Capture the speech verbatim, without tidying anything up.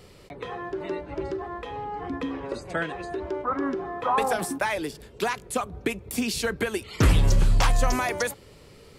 Just turn it. Bitch, I'm stylish. Glock talk, big t-shirt, Billy. Watch on my wrist.